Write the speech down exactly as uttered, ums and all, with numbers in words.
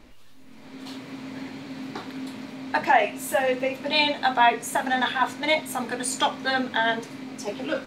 Okay, so they've been in about seven and a half minutes. I'm going to stop them and take a look.